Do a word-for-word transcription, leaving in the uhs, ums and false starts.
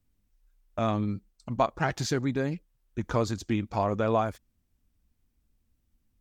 um, but practice every day because it's been part of their life.